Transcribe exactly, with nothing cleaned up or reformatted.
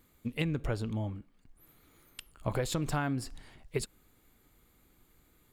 in the present moment. Okay, sometimes it's